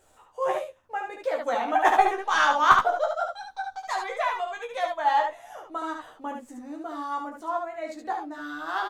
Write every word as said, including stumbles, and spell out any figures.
เฮ้ยมันไปเก็บแหวนมาได้หรือเปล่าวะแต่ไม่ใช่มันไม่ได้เก็บแหวนมามันซื้อมามันซ่อนไว้ในชุดดำน้